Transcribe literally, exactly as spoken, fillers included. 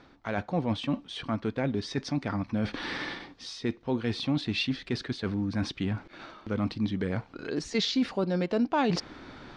à la Convention sur un total de sept cent quarante-neuf. Cette progression, ces chiffres, qu'est-ce que ça vous inspire, Valentine Zuber? Ces chiffres ne m'étonnent pas. Ils...